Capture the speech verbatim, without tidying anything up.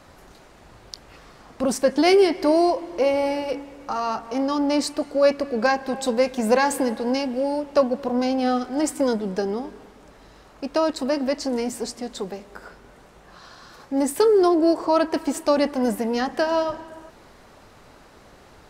Просветлението е а, едно нещо, което когато човек израсне до него, то го променя наистина до дъно и този човек вече не е същия човек. Не са много хората в историята на Земята,